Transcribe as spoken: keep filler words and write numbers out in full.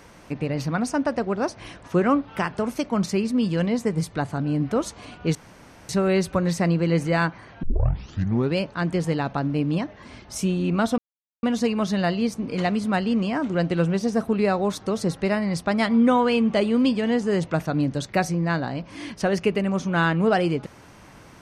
En Semana Santa, ¿te acuerdas? Fueron catorce coma seis millones de desplazamientos. Eso es ponerse a niveles ya nueve antes de la pandemia. Si más o menos seguimos en la, en la misma línea, durante los meses de julio y agosto se esperan en España noventa y un millones de desplazamientos. Casi nada, ¿eh? Sabes que tenemos una nueva ley de